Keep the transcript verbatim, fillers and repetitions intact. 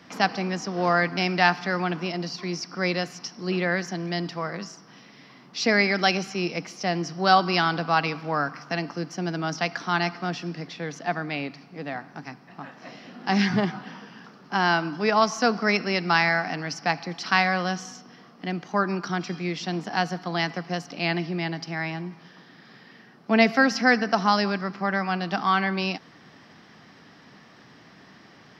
accepting this award named after one of the industry's greatest leaders and mentors. Sherry, your legacy extends well beyond a body of work that includes some of the most iconic motion pictures ever made. You're there, okay. Well, um, we also greatly admire and respect your tireless and important contributions as a philanthropist and a humanitarian. When I first heard that The Hollywood Reporter wanted to honor me,